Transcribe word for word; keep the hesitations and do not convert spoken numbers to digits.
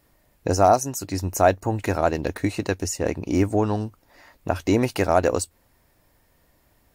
Wir saßen zu diesem Zeitpunkt gerade in der Küche der bisherigen Ehewohnung, nachdem ich gerade aus